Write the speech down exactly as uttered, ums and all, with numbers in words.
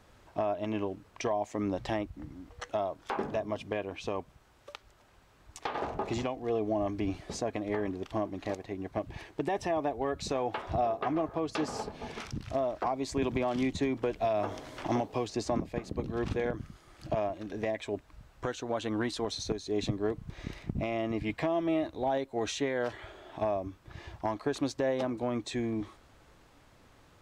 uh, and it'll draw from the tank uh, that much better. So, because you don't really want to be sucking air into the pump and cavitating your pump. But that's how that works. So uh, I'm going to post this. Uh, obviously, it'll be on YouTube, but uh, I'm going to post this on the Facebook group there, uh, in the actual Pressure Washing Resource Association group. And if you comment, like, or share um, on Christmas Day, I'm going to